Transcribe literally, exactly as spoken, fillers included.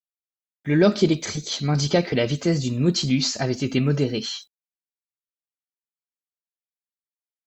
Le loch électrique m'indiqua que la vitesse du Nautilus avait été modérée.